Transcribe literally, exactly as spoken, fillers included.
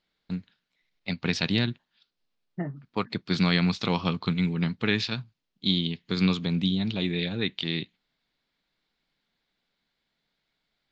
empresarial, porque pues no habíamos trabajado con ninguna empresa y pues nos vendían la idea de que